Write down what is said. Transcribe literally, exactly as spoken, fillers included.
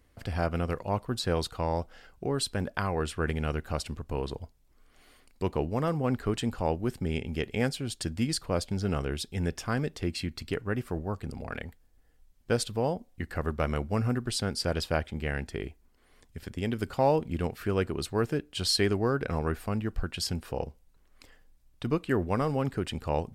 have to have another awkward sales call or spend hours writing another custom proposal. Book a one-on-one coaching call with me and get answers to these questions and others in the time it takes you to get ready for work in the morning. Best of all, you're covered by my one hundred percent satisfaction guarantee. If at the end of the call you don't feel like it was worth it, just say the word and I'll refund your purchase in full. To book your one-on-one coaching call,